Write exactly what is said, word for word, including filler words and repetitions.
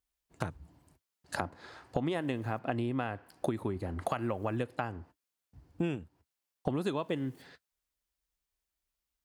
ครับครับผมมีอันนึงครับอันนี้มาคุยๆกันควันหลงวันเลือกตั้งอืมผมรู้สึกว่าเป็น